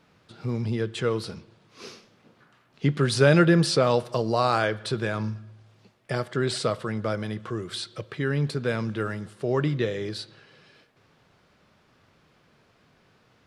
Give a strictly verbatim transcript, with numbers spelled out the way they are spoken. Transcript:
whom he had chosen. He presented himself alive to them after his suffering by many proofs, appearing to them during forty days